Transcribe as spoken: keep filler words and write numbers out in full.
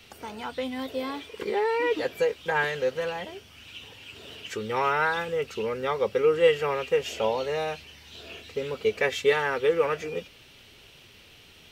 Phải nhỏ bên nữa chứ. Yeah, chặt dậy đài nữa thế này. Chủ nhỏ á, nên chủ nó nhỏ cả bên lúc rơi rồi nó thế sọ thế. Thế mà cái cá xía bên rồi nó chỉ biết